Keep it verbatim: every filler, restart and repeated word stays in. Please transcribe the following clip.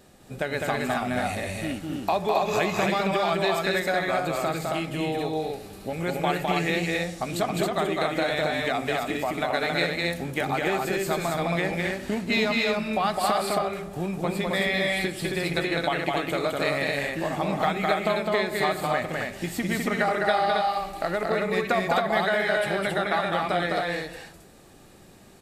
के सामने है। अब हाईकमान जो आदेश करेगा, राजस्थान की जो कांग्रेस पार्टी है, हम सब जो कार्यकर्ता है उनके आदेश की पालना करेंगे, उनके आदेश से सहमत होंगे, क्योंकि हम पाँच साल खून पसीने से करके पार्टी को चलाते हैं और हम कार्यकर्ताओं के साथ में किसी भी प्रकार का अगर कोई नेता भागने का या छोड़ने का काम करता है